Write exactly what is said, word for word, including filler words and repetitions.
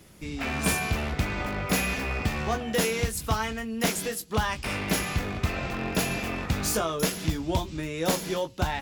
One day is fine and next is black. So if you want me off your back